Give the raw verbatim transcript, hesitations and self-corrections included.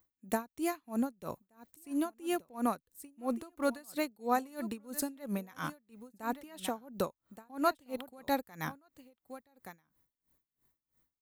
ᱫᱟᱛᱤᱭᱟ ᱦᱚᱱᱚᱛ ᱫᱚ ᱥᱤᱧᱚᱛᱤᱭᱟᱹ ᱯᱚᱱᱚᱛ ᱢᱚᱫᱽᱫᱷᱚ ᱯᱨᱚᱫᱮᱥ ᱨᱮ ᱜᱳᱣᱟᱞᱤᱭᱚᱨ ᱰᱤᱵᱤᱡᱚᱱ ᱨᱮ ᱢᱮᱱᱟᱜᱼᱟ᱾ ᱫᱟᱛᱤᱭᱟ ᱥᱚᱦᱚᱨ ᱫᱚ ᱦᱚᱱᱚᱛ ᱦᱮᱰᱠᱩᱣᱟᱴᱚᱨ ᱠᱟᱱᱟ।